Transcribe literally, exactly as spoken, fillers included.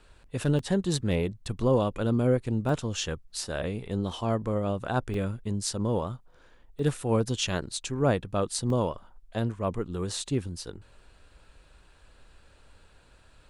If an attempt is made to blow up an American battleship, say, in the harbor of Apia in Samoa, it affords a chance to write about Samoa and Robert Louis Stevenson.